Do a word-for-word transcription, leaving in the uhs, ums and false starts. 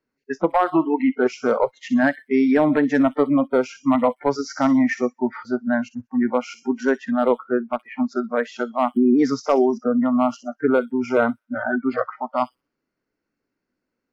Jest to bardzo długi też odcinek i on będzie na pewno też wymagał pozyskania środków zewnętrznych, ponieważ w budżecie na rok dwa tysiące dwudziesty drugi nie zostało uwzględniona aż na tyle duże, duża kwota